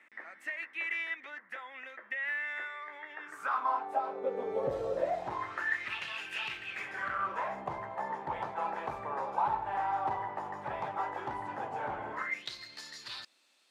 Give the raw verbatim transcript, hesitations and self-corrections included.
I'll take it in, but don't look down. 'Cause I'm on top of the world. Waiting on this for a while now. Paying my dues to the dirt.